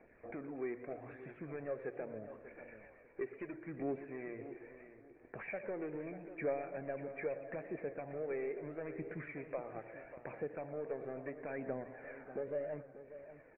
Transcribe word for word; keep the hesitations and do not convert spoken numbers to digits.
te louer, pour se souvenir de cet amour. Et ce qui est le plus beau, c'est pour chacun de nous, tu as un amour, tu as placé cet amour et nous avons été touchés par, par cet amour dans un détail, dans, dans un, un